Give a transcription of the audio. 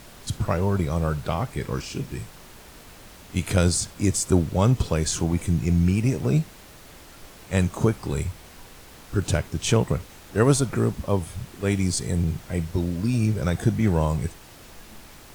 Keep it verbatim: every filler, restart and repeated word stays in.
It's priority on our docket, or should be, because it's the one place where we can immediately and quickly protect the children. There was a group of ladies in, I believe, and I could be wrong,